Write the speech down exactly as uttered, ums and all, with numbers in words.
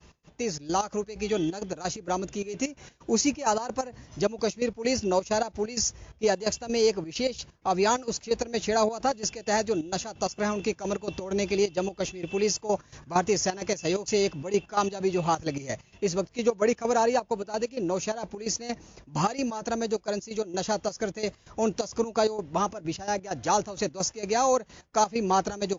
तीस लाख रुपए की जो नकद राशि बरामद की गई थी। उसी के आधार पर जम्मू कश्मीर पुलिस, नौशहरा पुलिस की अध्यक्षता में एक विशेष अभियान उस क्षेत्र में छेड़ा हुआ था, जिसके तहत जो नशा तस्कर हैं उनकी कमर को तोड़ने के लिए जम्मू कश्मीर पुलिस को भारतीय सेना के सहयोग से एक बड़ी कामयाबी जो हाथ लगी है। इस वक्त की जो बड़ी खबर आ रही है, आपको बता दें कि नौशहरा पुलिस ने भारी मात्रा में जो करेंसी, जो नशा तस्कर थे, उन तस्करों का जो वहां पर बिछाया गया जाल था उसे ध्वस्त किया गया और काफी मात्रा में जो